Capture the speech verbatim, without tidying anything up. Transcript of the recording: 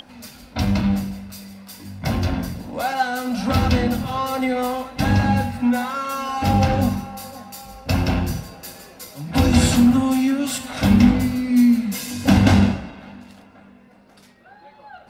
Well, I'm drumming on your head now, but it's no use screaming.